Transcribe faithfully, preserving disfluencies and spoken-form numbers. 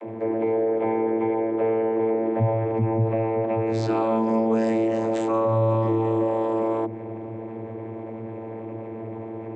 is all we're waiting for.